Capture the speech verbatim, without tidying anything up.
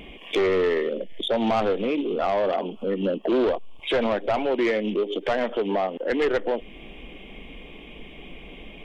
que son más de mil ahora en Cuba. Se nos está muriendo, se están enfermando. Es mi responsabilidad.